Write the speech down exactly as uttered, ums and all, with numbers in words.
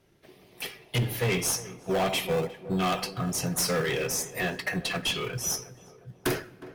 In face, watchful, not uncensorious and contemptuous.